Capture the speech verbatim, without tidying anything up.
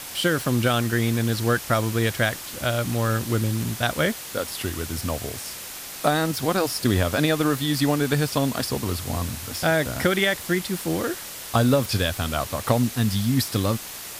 sure, from John Green and his work probably attract uh, more women that way. That's true with his novels. And what else do we have? Any other reviews you wanted to hit on? I saw there was one. Uh, Kodiak three two four? I love today I found out dot com and used to love